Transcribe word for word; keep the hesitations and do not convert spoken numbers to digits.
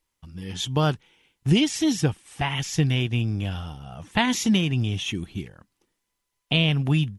on this, but this is a fascinating, uh, fascinating issue here. And we